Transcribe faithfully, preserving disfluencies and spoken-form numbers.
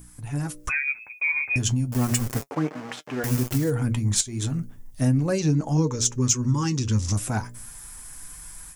half his New Brunswick acquaintance during the deer hunting season, and late in August was reminded of the fact.